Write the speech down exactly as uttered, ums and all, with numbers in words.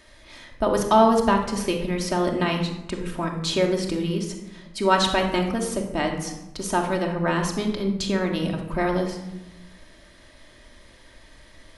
but was always back to sleep in her cell at night to perform cheerless duties, to watch by thankless sickbeds, to suffer the harassment and tyranny of querulous